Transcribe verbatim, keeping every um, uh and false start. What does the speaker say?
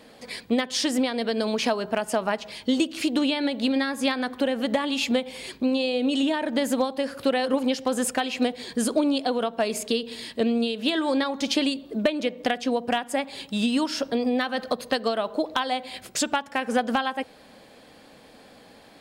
na trzy zmiany będą musiały pracować. Likwidujemy gimnazja, na które wydaliśmy miliardy złotych, które również pozyskaliśmy z Unii Europejskiej. Wielu nauczycieli będzie traciło pracę już nawet od tego roku, ale w przypadkach za dwa lata